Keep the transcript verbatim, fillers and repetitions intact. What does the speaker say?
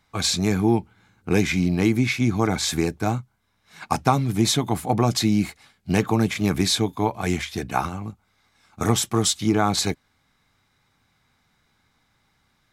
a sněhu leží nejvyšší hora světa a tam vysoko v oblacích, nekonečně vysoko a ještě dál, rozprostírá se